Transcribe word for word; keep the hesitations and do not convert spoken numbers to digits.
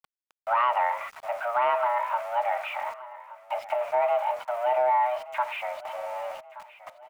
Rather, the grammar of literature is converted into literary structures and meanings.